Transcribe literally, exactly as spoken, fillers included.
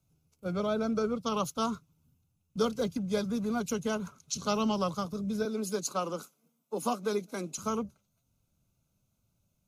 Öbür ailem de öbür tarafta. Dört ekip geldi, bina çöker. Çıkaramadılar, kalktık. Biz elimizle çıkardık. Ufak delikten çıkarıp